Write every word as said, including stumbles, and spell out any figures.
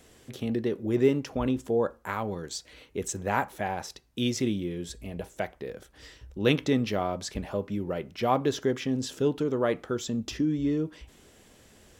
candidate within twenty-four hours. It's that fast, easy to use, and effective. LinkedIn Jobs can help you write job descriptions, filter the right person to you,